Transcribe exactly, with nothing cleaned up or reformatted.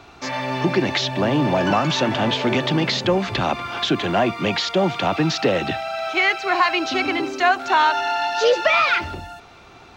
Who can explain why moms sometimes forget to make stovetop? So tonight, make stovetop instead. Kids, we're having chicken and stovetop. She's back!